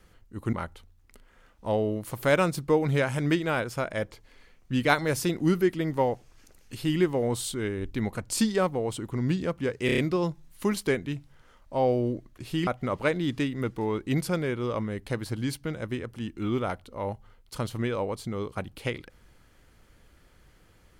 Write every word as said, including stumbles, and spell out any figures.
økonomagt. Og forfatteren til bogen her, han mener altså, at vi er i gang med at se en udvikling, hvor hele vores øh, demokratier, vores økonomier bliver ændret fuldstændig, og hele den oprindelige idé med både internettet og med kapitalismen er ved at blive ødelagt og transformeret over til noget radikalt.